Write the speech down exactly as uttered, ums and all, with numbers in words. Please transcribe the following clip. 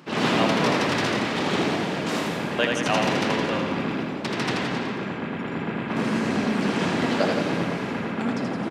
Lex Alpha Photo.